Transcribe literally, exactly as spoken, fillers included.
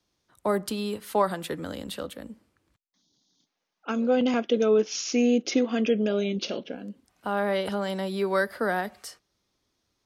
Or D, four hundred million children? I'm going to have to go with C, two hundred million children. All right, Helena, you were correct.